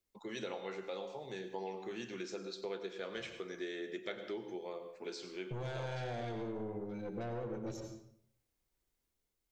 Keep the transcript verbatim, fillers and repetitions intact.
Au Covid, alors moi j'ai pas d'enfant, mais pendant le Covid où les salles de sport étaient fermées, je prenais des, des packs d'eau pour, euh, pour les soulever, Ouais, pour faire un petit peu. ouais, ouais, ouais, bah ouais, bah, bah,